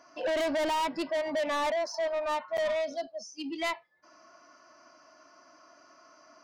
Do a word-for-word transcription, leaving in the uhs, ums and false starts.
regalati con denaro sono nati e reso possibile